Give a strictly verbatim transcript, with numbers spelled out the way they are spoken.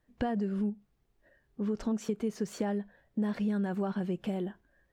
Pas de vous. Votre anxiété sociale n'a rien à voir avec elle.